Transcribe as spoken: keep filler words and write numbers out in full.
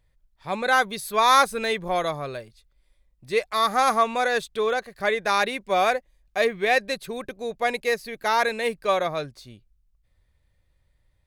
हमरा विश्वास नहि भऽ रहल अछि जे अहाँ हमर स्टोरक खरीदारी पर एहि वैध छूट कूपनकेँ स्वीकार नहि कऽ रहल छी।